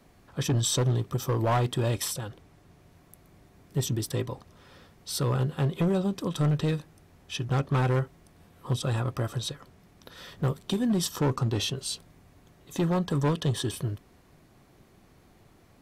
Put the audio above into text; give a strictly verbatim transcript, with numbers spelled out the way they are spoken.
I shouldn't suddenly prefer y to x then. This should be stable. So an, an irrelevant alternative should not matter. Also I have a preference there. Now, given these four conditions, if you want a voting system